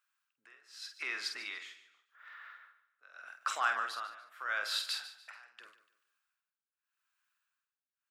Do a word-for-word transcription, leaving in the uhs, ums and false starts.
This is the issue. The climbers on Everest